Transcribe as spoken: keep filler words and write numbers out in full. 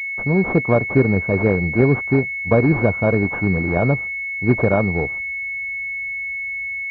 Снился квартирный хозяин девушки Борис Захарович Емельянов, ветеран ВОВ.